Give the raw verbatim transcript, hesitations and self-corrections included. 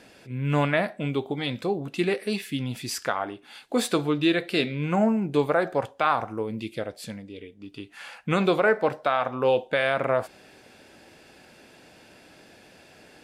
Non è un documento utile ai fini fiscali. Questo vuol dire che non dovrai portarlo in dichiarazione dei redditi, non dovrai portarlo per